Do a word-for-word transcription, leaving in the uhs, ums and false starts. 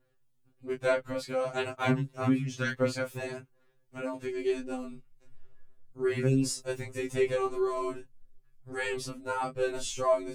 with Dak Prescott. And I'm I'm a huge Dak Prescott fan. I don't think they get it done. Ravens, I think they take it on the road. Rams have not been as strong this